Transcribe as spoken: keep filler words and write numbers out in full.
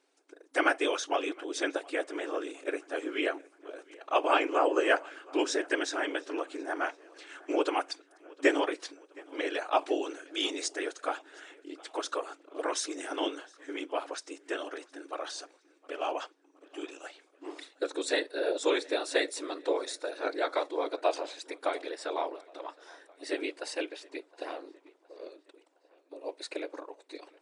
Tämä teos valitui sen takia, että meillä oli erittäin hyviä avainlauleja, plus että me saimme tullakin nämä muutamat tenorit meille apuun Viinistä, jotka, koska Rossinihan on hyvin vahvasti tenoritten varassa pelaava tyylilaji. Jotkut se, solisteja on seitsemäntoista ja se jakautuu aika tasaisesti kaikille se laulettava. Niin se viittaa selvästi tähän opiskelijaproduktioon.